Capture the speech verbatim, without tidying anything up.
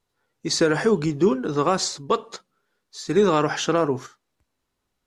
Iserreḥ i ugidun, dɣa s tbeṭṭ, srid ɣer uḥecraruf.